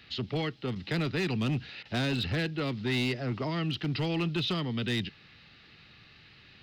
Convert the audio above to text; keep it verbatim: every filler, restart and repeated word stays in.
support of Kenneth Edelman as head of the Arms Control and Disarmament Agency.